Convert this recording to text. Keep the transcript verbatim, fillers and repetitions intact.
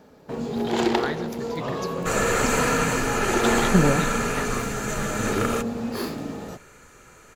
Preise für Tickets von ja.